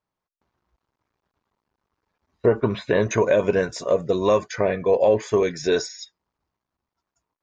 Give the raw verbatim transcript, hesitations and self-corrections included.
Circumstantial evidence of the love triangle also exists.